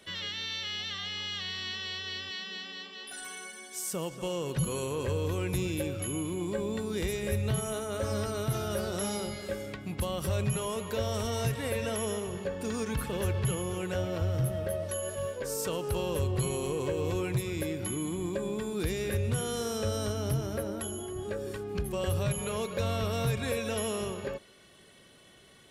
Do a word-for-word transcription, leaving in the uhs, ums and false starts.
सब गणी हुए ना बाहन गारेण दुर्घटना सब गणी हुए ना बाहन गारेण